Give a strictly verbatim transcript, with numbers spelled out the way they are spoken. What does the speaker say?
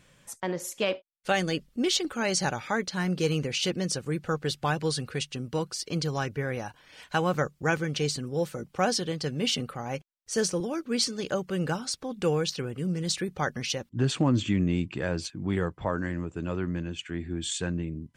and escape. Finally, Mission Cry has had a hard time getting their shipments of repurposed Bibles and Christian books into Liberia. However, Reverend Jason Wolford, president of Mission Cry, says the Lord recently opened gospel doors through a new ministry partnership. This one's unique as we are partnering with another ministry who's sending